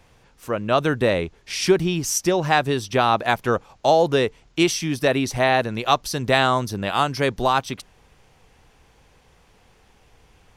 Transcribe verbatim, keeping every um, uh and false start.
for another day, should he still have his job after all the issues that he's had and the ups and downs and the Andre Blachik